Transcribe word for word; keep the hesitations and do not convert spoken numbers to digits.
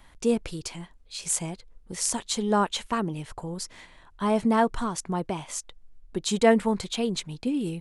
"Dear Peter," she said, "with such a large family, of course, I have now passed my best. But you don't want to change me, do you?"